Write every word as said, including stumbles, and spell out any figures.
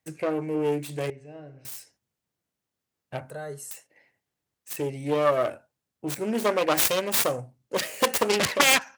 que é o meu eu de dez anos atrás, seria... Os números da Mega Sena são...